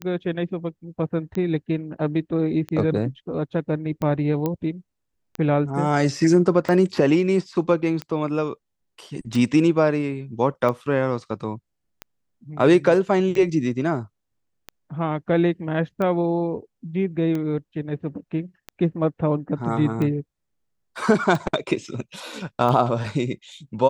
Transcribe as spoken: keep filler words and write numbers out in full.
Chennai super king पसंद थी, लेकिन अभी तो इस सीजन ओके। कुछ अच्छा कर नहीं पा रही है वो टीम फिलहाल से। हाँ, इस सीजन तो पता नहीं चली नहीं सुपर किंग्स तो मतलब खे- जीत ही नहीं पा रही, बहुत टफ रहा यार उसका तो। अभी हम्म, कल फाइनली एक जीती थी ना। हाँ कल एक मैच था, वो जीत गई चेन्नई सुपर किंग। किस्मत था उनका तो हाँ जीत हाँ। गई। किस्मत। हाँ भाई।